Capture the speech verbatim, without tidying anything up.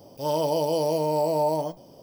pa